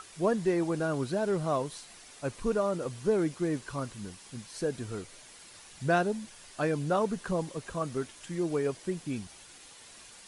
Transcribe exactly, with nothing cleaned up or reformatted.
One day when I was at her house, I put on a very grave countenance and said to her, "Madam, I am now become a convert to your way of thinking.